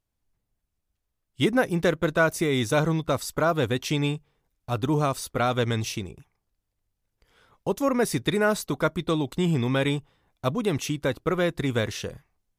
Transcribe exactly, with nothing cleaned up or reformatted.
Jedna interpretácia je zahrnutá v správe väčšiny a druhá v správe menšiny. Otvorme si trinástu kapitolu knihy Númery a budem čítať prvé tri verše.